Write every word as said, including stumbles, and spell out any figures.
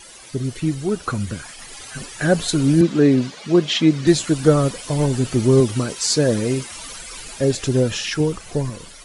But if he would come back, how absolutely would she disregard all that the world might say as to their short quarrel?